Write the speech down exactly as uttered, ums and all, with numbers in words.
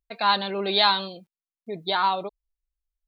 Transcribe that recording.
รายการนะรู้หรือยังหยุดยาวด้วย